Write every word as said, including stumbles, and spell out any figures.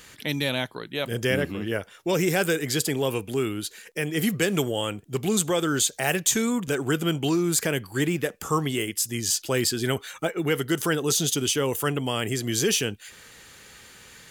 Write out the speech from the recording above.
And Dan Aykroyd, yeah. And Dan mm-hmm. Aykroyd, yeah. Well, he had that existing love of blues. And if you've been to one, the Blues Brothers attitude, that rhythm and blues kind of gritty, that permeates these places. You know, I, we have a good friend that listens to the show, a friend of mine, he's a musician.